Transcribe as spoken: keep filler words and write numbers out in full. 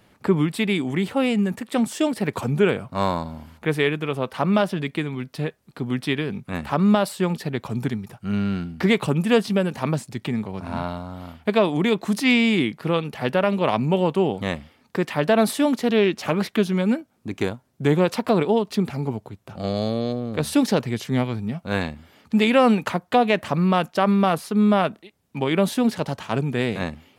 그 물질이 우리 혀에 있는 특정 수용체를 건드려요. 어. 그래서 예를 들어서 단맛을 느끼는 물체, 그 물질은 네. 단맛 수용체를 건드립니다. 음. 그게 건드려지면 단맛을 느끼는 거거든요. 아. 그러니까 우리가 굳이 그런 달달한 걸 안 먹어도 네. 그 달달한 수용체를 자극시켜주면은 느껴요? 내가 착각을 해. 어, 지금 단 거 먹고 있다. 그러니까 수용체가 되게 중요하거든요. 네. 근데 이런 각각의 단맛, 짠맛, 쓴맛 뭐 이런 수용체가 다 다른데 네.